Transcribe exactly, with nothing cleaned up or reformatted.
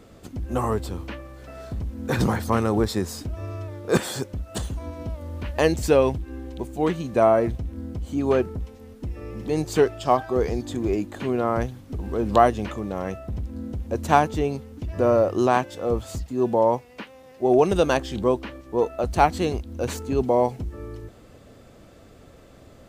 Naruto. That's my final wishes. And so, before he died, he would insert chakra into a kunai, a Raijin kunai, attaching the latch of steel ball. Well, one of them actually broke. Well, attaching a steel ball